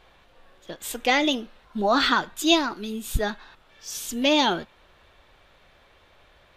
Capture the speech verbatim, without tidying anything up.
So scaling 磨好酱 means uh, smelled.